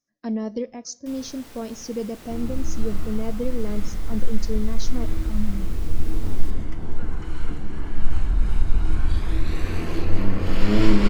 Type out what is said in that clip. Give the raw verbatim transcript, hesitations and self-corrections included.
Another explanation points to the dependency of the Netherlands on the international economy.